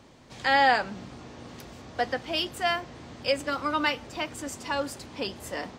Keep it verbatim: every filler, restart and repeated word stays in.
Um, but the pizza is going, we're going to make Texas toast pizza.